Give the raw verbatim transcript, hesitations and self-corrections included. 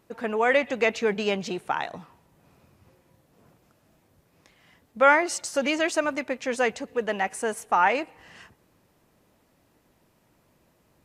to convert it to get your D N G file. Burst, so these are some of the pictures I took with the Nexus five.